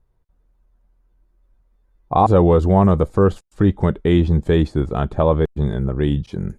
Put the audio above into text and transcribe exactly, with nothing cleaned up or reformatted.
Azza was one of the first frequent Asian faces on television in the region.